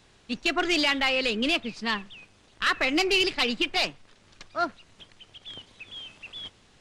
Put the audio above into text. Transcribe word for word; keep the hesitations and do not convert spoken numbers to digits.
വിക്കപ്പുറത്ത് ഇല്ലാണ്ടായാലും എങ്ങനെയാ കൃഷ്ണ? ആ പെണ്ണെന്തെങ്കിലും കഴിക്കട്ടെ. ഓ